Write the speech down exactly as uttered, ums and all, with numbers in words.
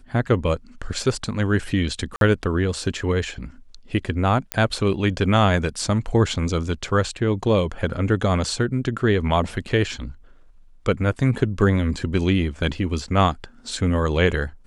Hakkabut persistently refused to credit the real situation. He could not absolutely deny that some portions of the terrestrial globe had undergone a certain degree of modification, but nothing could bring him to believe that he was not, sooner or later,